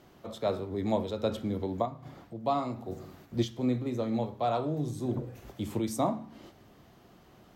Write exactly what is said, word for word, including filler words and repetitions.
Caso o imóvel já está disponível pelo banco, o banco disponibiliza o imóvel para uso e fruição.